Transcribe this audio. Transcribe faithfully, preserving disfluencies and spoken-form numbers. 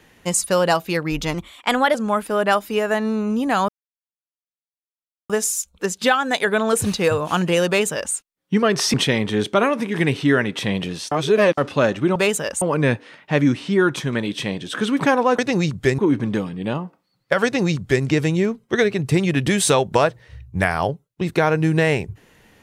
this Philadelphia region. And what is more Philadelphia than, you know, this this John that you're going to listen to on a daily basis? You might see changes, but I don't think you're going to hear any changes. I was at our pledge. We don't, basis. don't want to have you hear too many changes because we've kind of like everything we've been what we've been doing, you know? Everything we've been giving you, we're going to continue to do so, but now we've got a new name.